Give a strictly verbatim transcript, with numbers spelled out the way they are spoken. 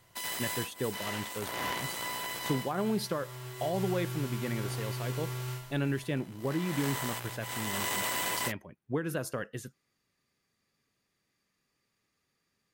and if they're still bought into those plans. So why don't we start all the way from the beginning of the sales cycle and understand what are you doing from a perception management standpoint? Where does that start? Is it